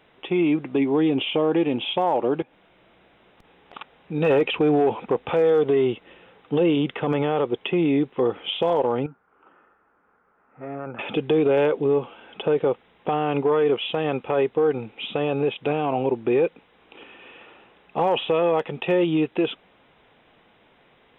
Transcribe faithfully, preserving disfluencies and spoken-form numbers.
to be reinserted and soldered. Next, we will prepare the lead coming out of the tube for soldering. And to do that, we'll take a fine grade of sandpaper and sand this down a little bit. Also, I can tell you that this